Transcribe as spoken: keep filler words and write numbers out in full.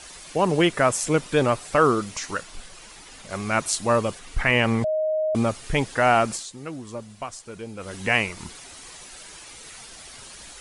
One week I slipped in a third trip, and that's where the pan and the pink-eyed snoozer busted into the game.